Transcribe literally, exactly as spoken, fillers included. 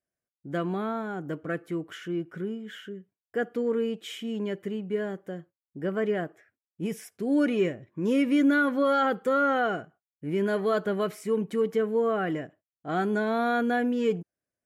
Дома да протекшие крыши, которые чинят ребята, говорят: история не виновата, виновата во всем тетя Валя, она на медь